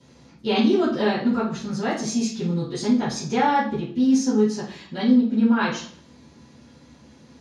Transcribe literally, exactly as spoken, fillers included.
И они вот, ну, как бы, что называется, сиськи мнут. То есть они там сидят, переписываются, но они не понимают, что